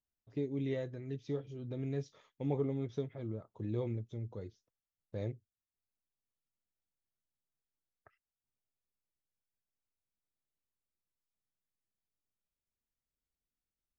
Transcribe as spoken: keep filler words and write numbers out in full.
اوكي، قول يا ده انا لبسي وحش قدام الناس، هم كلهم لبسهم حلو، لا كلهم لبسهم كويس. فاهم؟